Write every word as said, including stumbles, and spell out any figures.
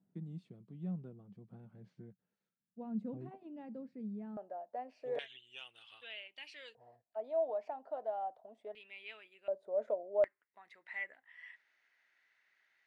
跟你喜欢不一样的网球拍，还是？网球拍应该都是一样的，但是应该是一样的哈。对，但是呃，因为我上课的同学里面也有一个左手握网球拍的。